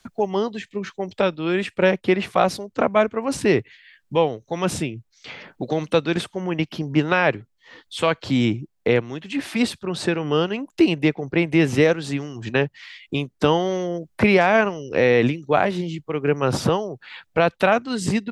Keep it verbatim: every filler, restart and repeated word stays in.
comandos para os computadores para que eles façam o trabalho para você. Bom, como assim? O computador se comunica em binário, só que é muito difícil para um ser humano entender, compreender zeros e uns, né? Então, criaram é, linguagens de programação para traduzir